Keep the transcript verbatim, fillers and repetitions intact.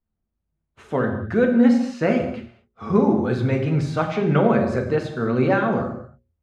For goodness sake, who was making such a noise at this early hour?